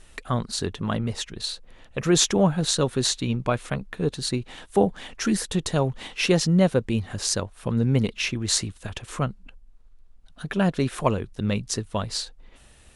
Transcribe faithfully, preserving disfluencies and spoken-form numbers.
answered my mistress, and restore her self-esteem by frank courtesy, for, truth to tell, she has never been herself from the minute she received that affront. I gladly followed the maid's advice.